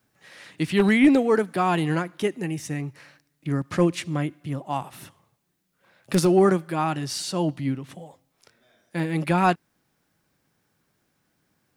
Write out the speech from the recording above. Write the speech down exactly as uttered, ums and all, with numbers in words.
If you're reading the Word of God and you're not getting anything, your approach might be off. Because the Word of God is so beautiful. And God